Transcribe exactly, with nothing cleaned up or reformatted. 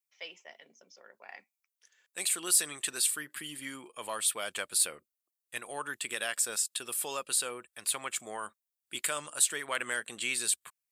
face it in some sort of way. Thanks for listening to this free preview of our Swag episode. In order to get access to the full episode and so much more, become a Straight White American Jesus